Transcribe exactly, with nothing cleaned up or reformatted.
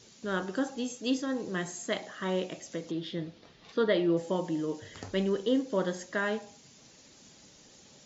No, because this this one must set high expectation so that you will fall below. When you aim for the sky